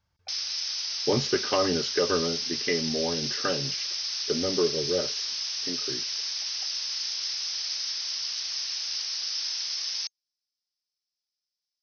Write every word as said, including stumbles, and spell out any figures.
Once the communist government became more entrenched, the number of arrests increased.